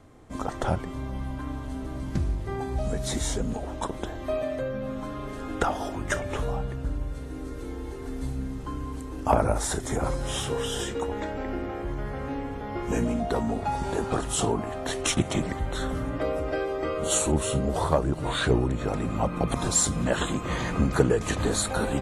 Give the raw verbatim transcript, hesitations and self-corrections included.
ყათალი მეც ისე მოვყდე და ხუჭუთვალი არ ასეთი არ მსურს სიკვდილი მე მინდა მოვყდე ბრძოლით ჭიდილით სურს მუხავი ხუშეული ჟალი მაპობდეს მეხი მგლეჯდეს